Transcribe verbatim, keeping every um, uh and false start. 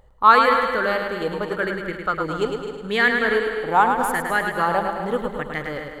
ஆயிரத்தி தொள்ளாயிரத்தி எண்பதுகளின் பிற்பகுதியில் மியான்மரில் இராணுவ சர்வாதிகாரம் நிறுவப்பட்டது.